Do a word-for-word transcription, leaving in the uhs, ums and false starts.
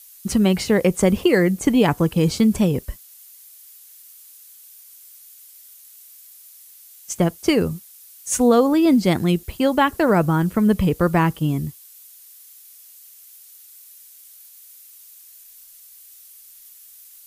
to make sure it's adhered to the application tape. Step two. Slowly and gently peel back the rub-on from the paper backing.